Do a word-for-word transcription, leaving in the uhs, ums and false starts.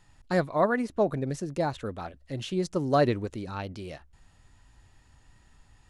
I have already spoken to Missus Gaster about it, and she is delighted with the idea.